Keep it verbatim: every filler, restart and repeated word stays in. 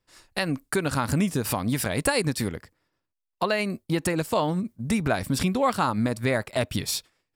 En kunnen gaan genieten van je vrije tijd natuurlijk. Alleen je telefoon, die blijft misschien doorgaan met werkappjes.